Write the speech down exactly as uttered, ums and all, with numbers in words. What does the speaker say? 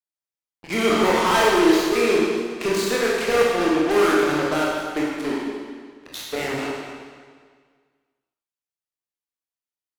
You who are highly esteemed, consider carefully the words I'm about to speak to. Stand up.